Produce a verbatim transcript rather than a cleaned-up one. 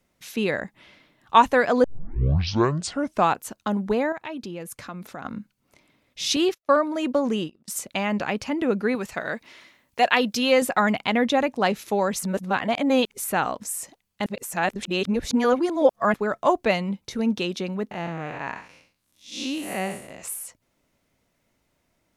fear. Author Elizabeth presents her thoughts on where ideas come from. She firmly believes, and I tend to agree with her, that ideas are an energetic life force in themselves, and we're open to engaging with them. Yes.